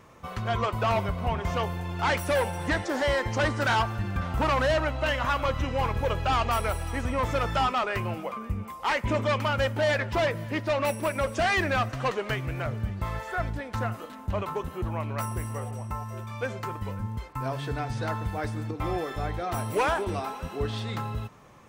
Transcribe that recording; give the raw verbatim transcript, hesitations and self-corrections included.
That little dog and pony show. I told him, get your hand, trace it out, put on everything how much you want to put a thousand dollars there. He said, you don't send a thousand dollars, it ain't gonna work. I took up money, they paid the trade. He told me don't put no chain in there because it make me nervous. seventeenth chapter of the book of Deuteronomy, right quick, verse one. Listen to the book. Thou shalt not sacrifice unto the Lord thy God what? Bullock or sheep,